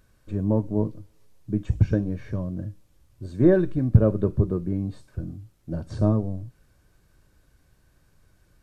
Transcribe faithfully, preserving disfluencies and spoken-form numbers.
gdzie mogło być przeniesione z wielkim prawdopodobieństwem na całą